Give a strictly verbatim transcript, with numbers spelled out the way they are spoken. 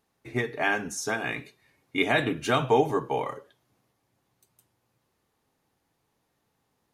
hit and sank. He had to jump overboard.